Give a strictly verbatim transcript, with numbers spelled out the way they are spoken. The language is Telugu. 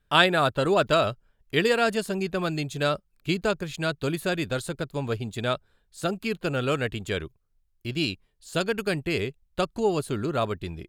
ఆయన ఆ తరువాత ఇళయరాజా సంగీతం అందించిన, గీతాకృష్ణ తొలిసారి దర్శకత్వం వహించిన సంకీర్తనలో నటించారు, ఇది సగటు కంటే తక్కువ వసూళ్లు రాబట్టింది.